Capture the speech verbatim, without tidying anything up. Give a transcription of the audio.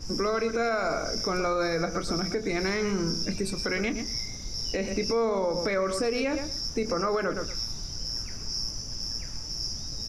Por ejemplo, ahorita con lo de las personas que tienen esquizofrenia, es tipo, peor sería, tipo, no, bueno,